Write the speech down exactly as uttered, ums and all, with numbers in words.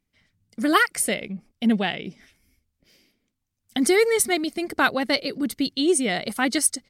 relaxing in a way. And doing this made me think about whether it would be easier if I just